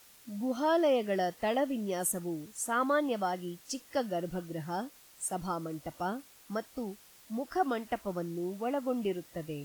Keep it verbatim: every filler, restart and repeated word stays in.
ಗುಹಾಲಯಗಳ ತಳವಿನ್ಯಾಸವು ಸಾಮಾನ್ಯವಾಗಿ ಚಿಕ್ಕ ಗರ್ಭಗೃಹ, ಸಭಾಮಂಟಪ ಮತ್ತು ಮುಖಮಂಟಪವನ್ನು ಒಳಗೊಂಡಿರುತ್ತದೆ.